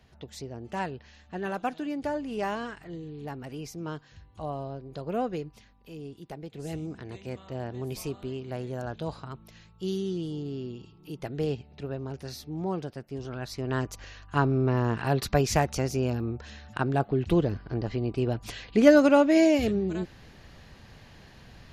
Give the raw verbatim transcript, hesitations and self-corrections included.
occidental. En la part oriental hi ha la marisma de Grove, i, i també trobem en aquest municipi la illa de la Toja, i, i també trobem altres molts atractius relacionats amb eh, els paisatges i amb, amb la cultura, en definitiva. L'illa de Grove...